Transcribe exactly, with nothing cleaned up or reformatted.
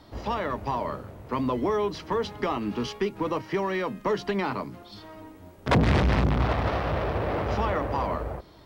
Firepower, from the world's first gun to speak with the fury of bursting atoms. Firepower.